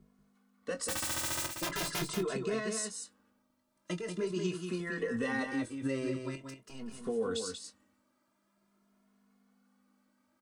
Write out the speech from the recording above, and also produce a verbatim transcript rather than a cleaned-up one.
That's interesting too. I guess. I guess maybe he feared that if they went in force,